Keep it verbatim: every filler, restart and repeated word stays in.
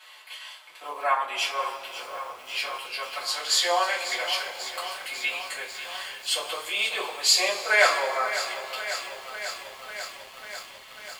il programma di diciotto già terza versione, che vi lascerò tutti i link sotto il video come sempre. Allora